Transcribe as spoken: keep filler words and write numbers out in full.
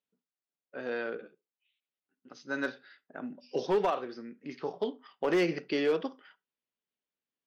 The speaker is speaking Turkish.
e, nasıl denir? Yani okul vardı bizim ilkokul. Oraya gidip geliyorduk.